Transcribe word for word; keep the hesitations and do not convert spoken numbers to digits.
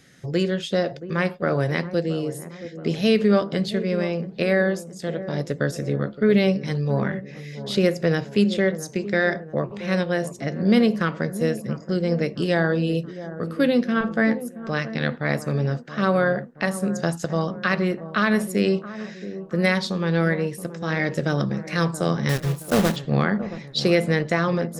leadership, micro inequities, behavioral interviewing, A I R S, certified diversity recruiting, and more. She has been a featured speaker or panelist at many conferences, including the E R E Recruiting Conference, Black Enterprise Women of Power, Essence Festival, Odyssey, the National Minority Supplier Development Council, and so much more. She is an endowment